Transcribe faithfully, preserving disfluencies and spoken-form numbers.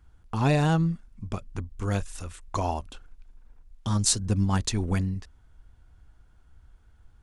"I am but the breath of God," answered the mighty wind.